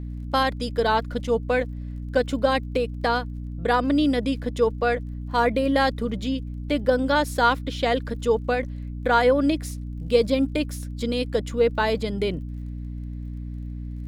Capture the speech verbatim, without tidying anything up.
भारती करात खचोपड़, kachuga टेक्टा, ब्राह्मणी नदी खचोपड़, hardella thurjii ते Ganga soft शैल्ल खचोपड़, Trionyx gangeticus जनेह् कछुए पाए जंदे न।